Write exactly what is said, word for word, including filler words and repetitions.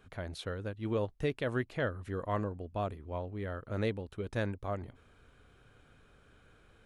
kind sir, that you will take every care of your honorable body while we are unable to attend upon you."